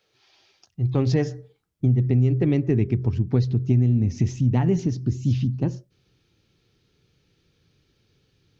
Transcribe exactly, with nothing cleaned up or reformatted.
Entonces, independientemente de que, por supuesto, tienen necesidades específicas,